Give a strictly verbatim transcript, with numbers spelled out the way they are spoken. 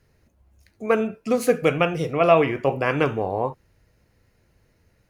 มันรู้สึกเหมือนมันเห็นว่าเราอยู่ตรงนั้นน่ะหมอ